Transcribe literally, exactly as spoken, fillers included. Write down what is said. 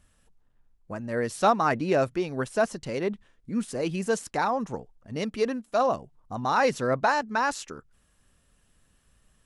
When there is some idea of being resuscitated, you say he's a scoundrel, an impudent fellow, a miser, a bad master.